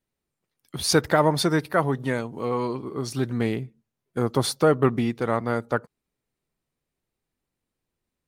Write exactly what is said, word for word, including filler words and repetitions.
Setkávám se teďka hodně uh, s lidmi, to, to je blbý, teda ne tak